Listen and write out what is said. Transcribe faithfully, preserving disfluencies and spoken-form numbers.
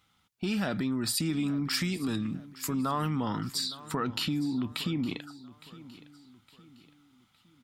He had been receiving treatment for nine months for acute leukemia.